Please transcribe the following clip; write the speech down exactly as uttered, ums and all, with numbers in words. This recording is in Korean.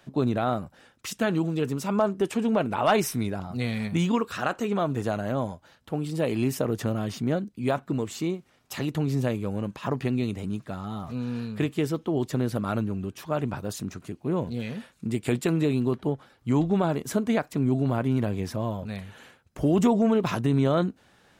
권이랑 비슷한 요금제가 지금 삼만 원대 초중반에 나와 있습니다. 네. 근데 이거를 갈아타기만 하면 되잖아요. 통신사 일일사로 전화하시면 위약금 없이 자기 통신사의 경우는 바로 변경이 되니까 음. 그렇게 해서 또 오천에서 만 원 정도 추가 할인 받았으면 좋겠고요. 예. 이제 결정적인 것도 요금 할인, 선택 약정 요금 할인이라고 해서 네. 보조금을 받으면